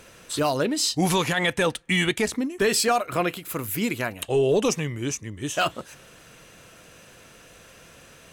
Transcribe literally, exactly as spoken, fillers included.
Ja, Lemmis. Hoeveel gangen telt uw kerstmenu? Dit jaar ga ik voor vier gangen. Oh, dat is nu mis, nu mis. Ja.